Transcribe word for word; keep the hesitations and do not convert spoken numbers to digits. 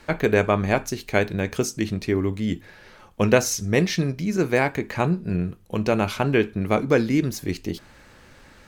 Werke der Barmherzigkeit in der christlichen Theologie. Und dass Menschen diese Werke kannten und danach handelten, war überlebenswichtig.